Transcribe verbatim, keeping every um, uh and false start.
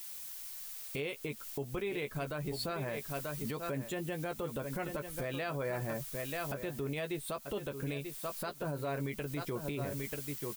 ਇਹ ਇੱਕ ਉੱਭਰੀ ਰੇਖਾ ਦਾ ਹਿੱਸਾ ਹੈ ਜੋ ਕੰਚਨਜੰਗਾ ਤੋਂ ਦੱਖਣ ਤੱਕ ਫੈਲਿਆ ਹੋਇਆ ਹੈ ਅਤੇ ਦੁਨੀਆ ਦੀ ਸਭ ਤੋਂ ਦੱਖਣੀ ਸੱਤ ਹਜ਼ਾਰ ਮੀਟਰ ਦੀ ਚੋਟੀ ਹੈ।